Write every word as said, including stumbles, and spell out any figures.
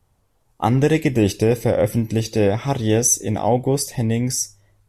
Andere Gedichte veröffentlichte Harries in August Hennings